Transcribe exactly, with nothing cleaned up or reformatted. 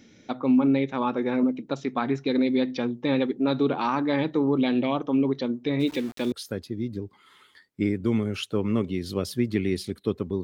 आपका मन नहीं था वहां तक जाने का। मैं कितना सिफारिश किया कि नहीं भैया चलते हैं, जब इतना दूर आ गए हैं तो वो लैंडोर तो हम लोग चलते हैं ही चल चल Кстати, видел и думаю, что многие из вас видели, если кто-то был